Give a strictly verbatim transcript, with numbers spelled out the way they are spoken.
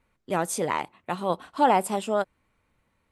聊起来，然后后来才说